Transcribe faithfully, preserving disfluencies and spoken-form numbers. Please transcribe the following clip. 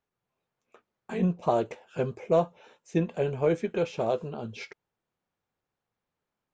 Einparkrempler sind ein häufiger Schaden an